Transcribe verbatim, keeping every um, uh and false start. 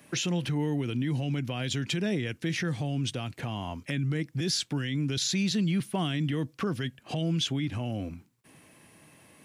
Personal tour with a new home advisor today at Fisher Homes dot com and make this spring the season you find your perfect home sweet home.